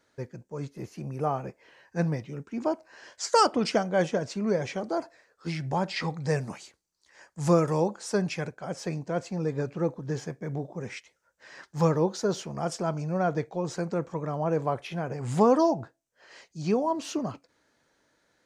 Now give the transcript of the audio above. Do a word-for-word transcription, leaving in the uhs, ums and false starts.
decât poziție similare în mediul privat, statul și angajații lui așadar își bat joc de noi. Vă rog să încercați să intrați în legătură cu D S P București. Vă rog să sunați la minunea de call center programare vaccinare. Vă rog! Eu am sunat.